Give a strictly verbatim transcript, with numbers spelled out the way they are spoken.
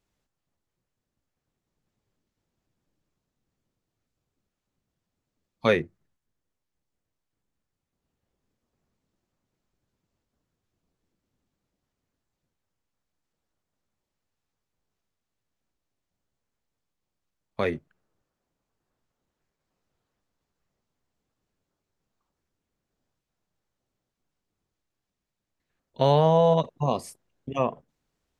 はい。はい。あーあ、すいや、